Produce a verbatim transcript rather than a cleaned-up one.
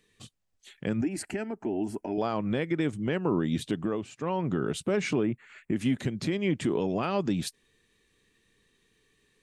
And these chemicals allow negative memories to grow stronger, especially if you continue to allow these